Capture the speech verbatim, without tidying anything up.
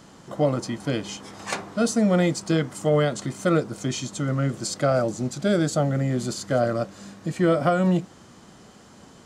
quality fish. First thing we need to do before we actually fillet the fish is to remove the scales, and to do this I'm going to use a scaler. If you're at home, you